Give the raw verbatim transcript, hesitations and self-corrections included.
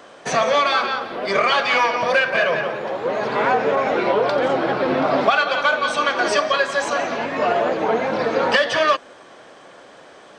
Zamora y Radio Purépero. Van a tocarnos una canción, ¿cuál es esa? ¡Qué chulo!